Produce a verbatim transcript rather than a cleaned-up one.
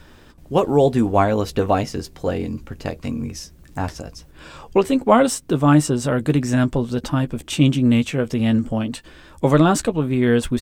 What role do wireless devices play in protecting these assets? Well, I think wireless devices are a good example of the type of changing nature of the endpoint. Over the last couple of years, we've